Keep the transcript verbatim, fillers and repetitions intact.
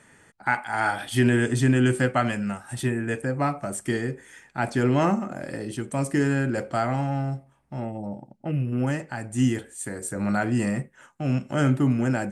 Ah, ah, je ne, je ne le fais pas maintenant. Je ne le fais pas parce que actuellement, euh, je pense que les parents ont, ont moins à dire. C'est, c'est mon avis, hein. Ont, ont un peu moins à